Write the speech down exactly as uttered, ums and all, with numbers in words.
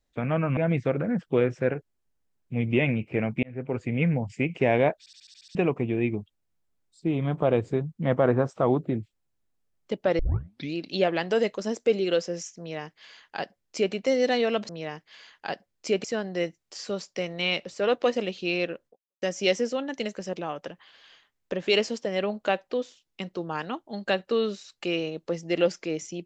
So, no, no, no, siga mis órdenes puede ser muy bien y que no piense por sí mismo, sí, que haga de lo que yo digo. Sí, me parece, me parece hasta útil. ¿Te parece? Y, y hablando de cosas peligrosas, mira, ah, si a ti te diera yo la opción, mira, ah, si a ti te opción de sostener, solo puedes elegir, o sea, si haces una, tienes que hacer la otra. ¿Prefieres sostener un cactus en tu mano? Un cactus que, pues, de los que sí